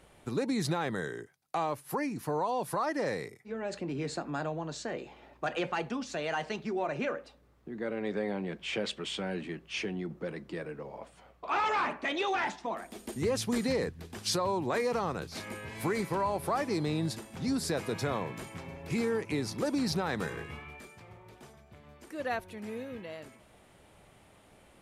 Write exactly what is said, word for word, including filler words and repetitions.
Libby's Nimer, a free-for-all Friday. You're asking to hear something I don't want to say. But if I do say it, I think you ought to hear it. You got anything on your chest besides your chin, you better get it off. All right, then you asked for it. Yes, we did. So lay it on us. Free-for-all Friday means you set the tone. Here is Libby's Nimer. Good afternoon and